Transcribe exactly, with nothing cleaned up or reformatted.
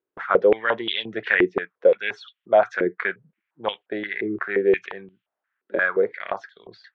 had already indicated that this matter could not be included in their W I C articles.